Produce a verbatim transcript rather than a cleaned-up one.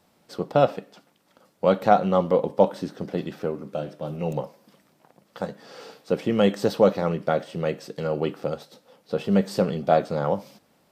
were perfect. Work out a number of boxes completely filled with bags by Norma. Okay, so if she makes, let's work out how many bags she makes in a week first. So if she makes seventeen bags an hour,